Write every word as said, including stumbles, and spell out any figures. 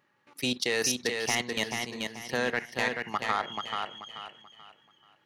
Features, Features the Canyon, Canyon Third Attack Mahal. Mahal. Mahal.